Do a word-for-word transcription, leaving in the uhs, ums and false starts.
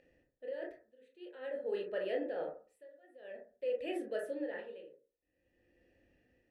रथ दृष्टीआड होईपर्यंत सर्वजण तेथेच बसून राहिले.